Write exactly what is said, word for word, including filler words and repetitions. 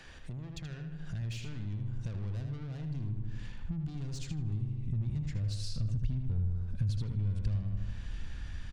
In return, I assure you that whatever I do will be as truly in the interests of the people as what you have done.